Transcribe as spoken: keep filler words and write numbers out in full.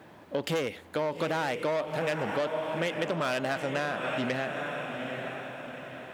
โอเคก็ก็ได้ก็ทั้งนั้นผมก็ไม่ไม่ต้องมาแล้วนะฮะข้างหน้าดีไหมฮะ